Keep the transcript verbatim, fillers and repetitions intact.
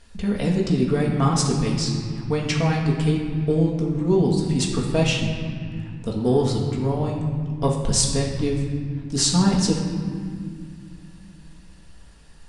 Who ever did a great masterpiece when trying to keep all the rules of his profession, the laws of drawing, of perspective, the science of